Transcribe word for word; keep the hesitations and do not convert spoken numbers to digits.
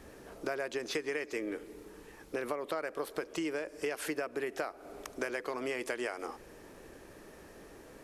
dalle agenzie di rating nel valutare prospettive e affidabilità dell'economia italiana.